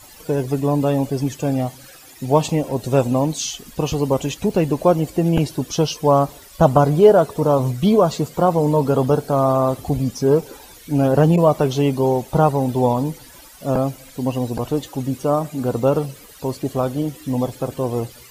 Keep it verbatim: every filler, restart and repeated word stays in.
to jak wyglądają te zniszczenia właśnie od wewnątrz. Proszę zobaczyć, tutaj dokładnie w tym miejscu przeszła ta bariera, która wbiła się w prawą nogę Roberta Kubicy, raniła także jego prawą dłoń. Tu możemy zobaczyć Kubica, Gerber, polskie flagi, numer startowy